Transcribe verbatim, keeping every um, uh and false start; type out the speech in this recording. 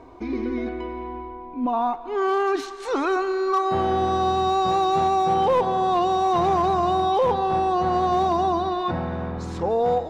망쓰는